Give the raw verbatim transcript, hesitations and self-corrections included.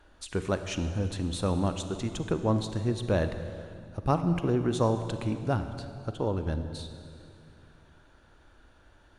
This reflection hurt him so much that he took at once to his bed, apparently resolved to keep that, at all events.